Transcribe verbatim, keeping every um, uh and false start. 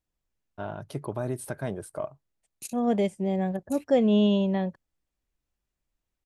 あー、結構倍率高いんですか？そうですね。なんか特になんか